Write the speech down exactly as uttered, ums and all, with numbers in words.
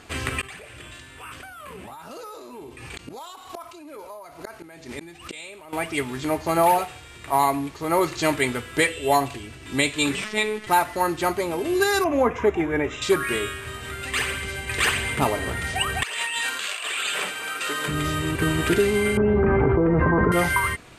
Wahoo! Wah fucking who? Oh, I forgot to mention, in this game, unlike the original Klonoa, um, Klonoa's jumping's a bit wonky, making Sin platform jumping a little more tricky than it should be. Oh, whatever.